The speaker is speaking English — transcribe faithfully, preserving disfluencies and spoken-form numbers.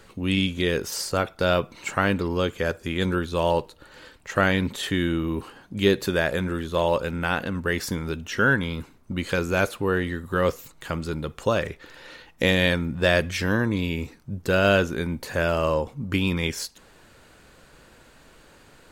we get sucked up trying to look at the end result, trying to get to that end result and not embracing the journey, because that's where your growth comes into play. And that journey does entail being a